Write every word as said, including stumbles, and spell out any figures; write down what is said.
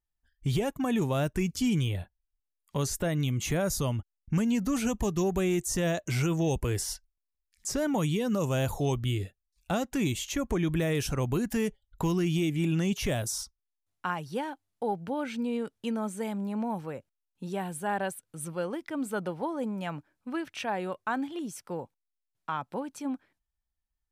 Як малювати тіні? Останнім часом мені дуже подобається живопис. Це моє нове хобі. А ти що полюбляєш робити, коли є вільний час? А я обожнюю іноземні мови. Я зараз з великим задоволенням вивчаю англійську. А потім